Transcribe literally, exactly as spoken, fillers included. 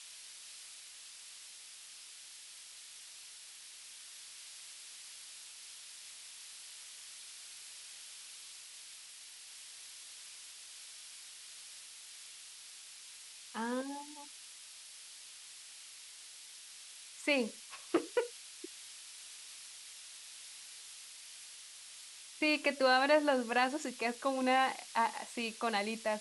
Ah, sí, sí, que tú abres los brazos y quedas como una, ah, así, con alitas.